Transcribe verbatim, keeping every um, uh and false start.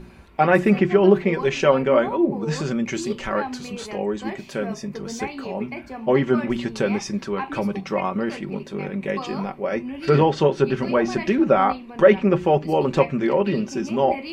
And I think if you're looking at this show and going, oh, this is an interesting character, some stories, we could turn this into a sitcom, or even we could turn this into a comedy drama if you want to engage in that way. There's all sorts of different ways to do that. Breaking the fourth wall and talking to the audience is not